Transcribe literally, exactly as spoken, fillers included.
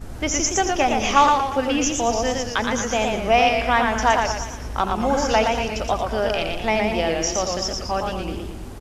The system can help police forces understand where crime types are most likely to occur and plan their resources accordingly.